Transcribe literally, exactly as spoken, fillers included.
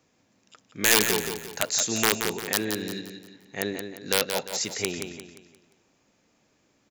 Meldo, Tatsumoto, and, and L'Occitane.